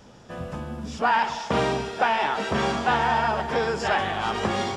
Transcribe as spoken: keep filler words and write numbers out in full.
Slash, bam, alakazam.